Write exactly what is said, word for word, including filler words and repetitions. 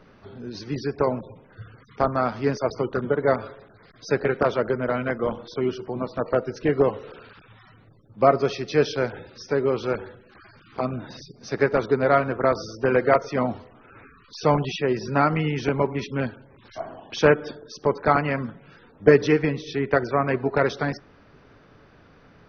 z wizytą pana Jensa Stoltenberga, sekretarza generalnego Sojuszu Północnoatlantyckiego. Bardzo się cieszę z tego, że pan sekretarz generalny wraz z delegacją są dzisiaj z nami i że mogliśmy przed spotkaniem B dziewięć, czyli tak zwanej bukaresztańskiej